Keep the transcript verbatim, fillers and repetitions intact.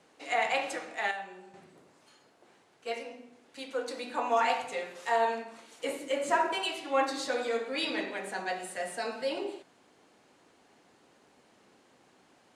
uh, active, um, getting people to become more active. Um, it's, it's something if you want to show your agreement when somebody says something.